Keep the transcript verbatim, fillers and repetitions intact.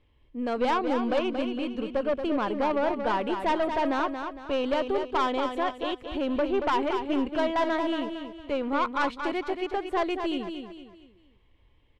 नव्या मुंबई दिल्ली द्रुतगती मार्गावर गाडी चालवताना पेल्यातून पाण्याचा एक थेंबही बाहेर हिंदकळला नाही तेव्हा आश्चर्यचकितच झाली ती.